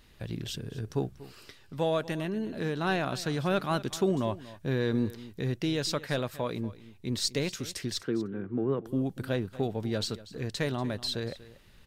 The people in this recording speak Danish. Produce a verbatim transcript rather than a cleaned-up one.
på. Hvor den anden øh, lejr altså i højere grad betoner øh, øh, det, jeg så kalder for en, en statustilskrivende måde at bruge begrebet på, hvor vi altså øh, taler om, at øh,